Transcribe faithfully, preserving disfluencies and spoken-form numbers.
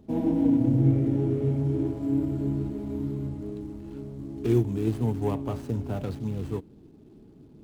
Eu mesmo vou apacentar as minhas ovelhas.